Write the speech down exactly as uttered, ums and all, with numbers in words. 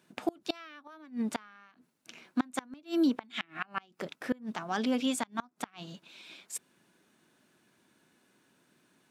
พูดยากว่ามันจะมันจะไม่ได้มีปัญหาอะไรเกิดขึ้นแต่ว่าเลือกที่จะนอกใจ